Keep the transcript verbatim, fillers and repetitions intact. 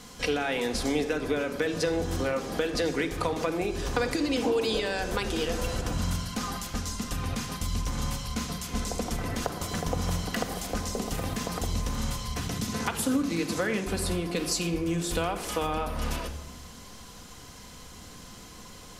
Clients means that we are a Belgian, we are a Belgian Greek company. Maar wij kunnen die gewoon niet uh, mankeren. Absolutely, it's very interesting. You can see new stuff. Uh,